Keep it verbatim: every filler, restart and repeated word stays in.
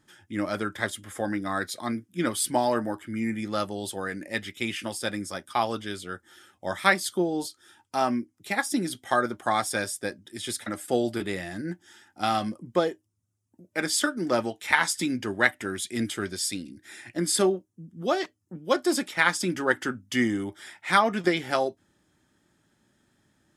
you know, other types of performing arts on, you know, smaller, more community levels or in educational settings like colleges or or high schools. Um, casting is a part of the process that is just kind of folded in. Um, but at a certain level, casting directors enter the scene. And so what what does a casting director do? How do they help